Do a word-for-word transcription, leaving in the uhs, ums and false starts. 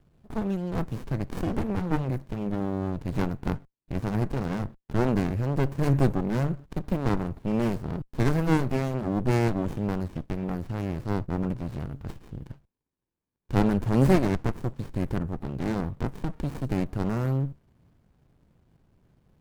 호밍과 비슷하게 칠백만 관객정도 되지 않을까 예상을 했잖아요. 그런데 현재 트렌드 보면 쇼핑몰은 국내에서 제가 생각하기엔 오백오십만 원에서 육백만 원 사이에서 마무리되지 않을까 싶습니다. 다음은 전세계 박스오피스 데이터를 볼 건데요. 박스오피스 데이터는